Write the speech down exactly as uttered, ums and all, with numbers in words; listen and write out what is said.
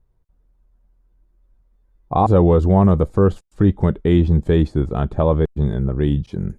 Azza was one of the first frequent Asian faces on television in the region.